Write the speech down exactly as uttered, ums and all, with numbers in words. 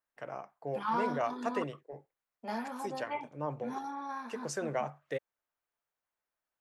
から、こう、麺が縦あにこう、あ、なくっついるほどね。ちゃうみたいな、何本も。結構ああ、そういうのがあって